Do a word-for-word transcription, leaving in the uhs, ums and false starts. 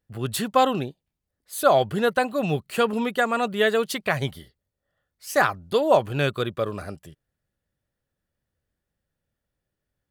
ବୁଝିପାରୁନି ସେ ଅଭିନେତାଙ୍କୁ ମୁଖ୍ୟ ଭୂମିକାମାନ ଦିଆଯାଉଛି କାହିଁକି? ସେ ଆଦୌ ଅଭିନୟ କରିପାରୁନାହାନ୍ତି।